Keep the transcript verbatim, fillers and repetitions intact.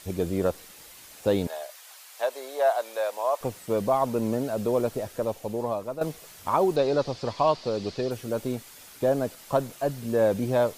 في جزيرة سيناء. هذه هي المواقف بعض من الدول التي أكدت حضورها غدا. عودة إلى تصريحات جوتيريش التي كان قد أدلى بها